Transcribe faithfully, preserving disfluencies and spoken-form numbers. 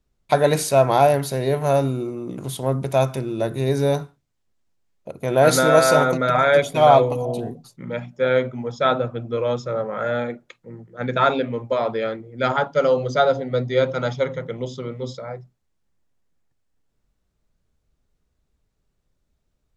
حاجة لسه معايا مسيبها الرسومات بتاعة الأجهزة. كان ناقص لي بس، أنا أنا كنت عايز معاك، أشتغل على لو البطاطين. محتاج مساعدة في الدراسة أنا معاك. هنتعلم من بعض يعني، لا حتى لو مساعدة في الماديات أنا أشاركك النص بالنص عادي.